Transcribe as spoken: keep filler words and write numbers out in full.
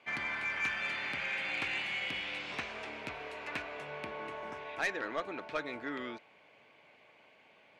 Hi there, and welcome to Plugin Gurus.